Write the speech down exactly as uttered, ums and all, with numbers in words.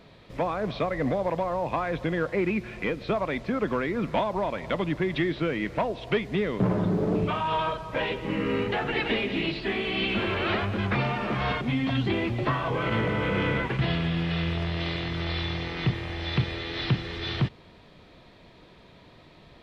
Five, sunny and warmer tomorrow, highs to near eighty. It's seventy-two degrees. Bob Raleigh, W P G C, Pulse Beat News. Bob Payton, W P G C, Music Power.